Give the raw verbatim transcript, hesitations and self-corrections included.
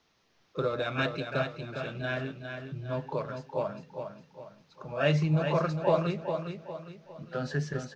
programática funcional no corresponde. Como va a decir no corresponde, entonces es